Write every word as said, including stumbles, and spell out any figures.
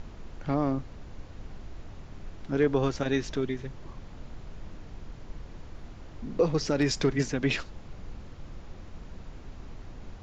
हाँ। अरे बहुत सारी स्टोरीज है। बहुत सारी स्टोरीज है अभी।